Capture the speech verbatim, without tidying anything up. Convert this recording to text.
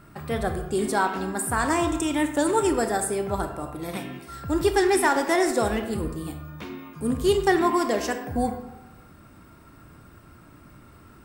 Actor Ravi Teja अपनी मसाला entertainer फिल्मों की वजह से बहुत पॉपुलर हैं। उनकी फिल्में ज़्यादातर इस जॉनर की होती हैं। उनकी इन फिल्मों को दर्शक खूब